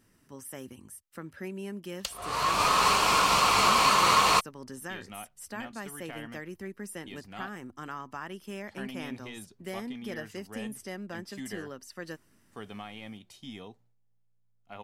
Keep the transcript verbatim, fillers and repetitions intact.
Savings from premium gifts to desserts. Start by saving thirty-three percent with Prime on all body care and candles. Then get a fifteen stem bunch of tulips for just for the Miami teal.